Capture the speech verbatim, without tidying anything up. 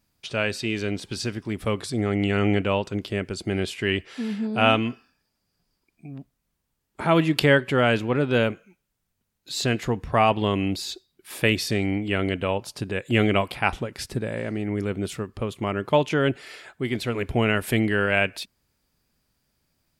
Diocese and specifically focusing on young adult and campus ministry. Mm-hmm. Um, how would you characterize, what are the central problems facing young adults today, young adult Catholics today? I mean, we live in this sort of postmodern culture, and we can certainly point our finger at